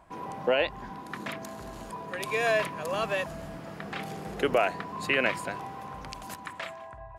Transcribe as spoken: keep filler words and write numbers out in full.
Right? Pretty good. I love it. Goodbye. See you next time.